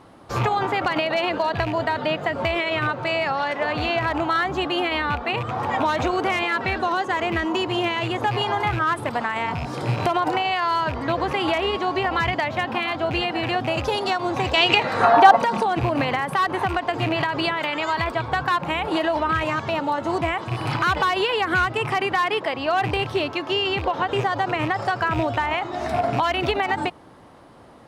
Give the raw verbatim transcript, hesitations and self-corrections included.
Stone से बने हुए हैं गौतम बुद्ध, आप देख सकते हैं यहाँ पे। और ये हनुमान जी भी हैं यहाँ पे मौजूद हैं। यहाँ पे बहुत सारे नंदी भी हैं, ये सभी इन्होंने हाथ से बनाया है। तो हम अपने लोगों से यही, जो भी हमारे दर्शक हैं, जो भी ये वीडियो देखेंगे, हम उनसे कहेंगे जब तक सोनपुर मेला है, सात दिसंबर तक ये मेला भी यहाँ रहने वाला है, जब तक आप हैं, ये लोग वहाँ यहाँ पे मौजूद हैं, आप आइए यहाँ आके खरीदारी करिए और देखिए, क्योंकि ये बहुत ही ज़्यादा मेहनत का काम होता है और इनकी मेहनत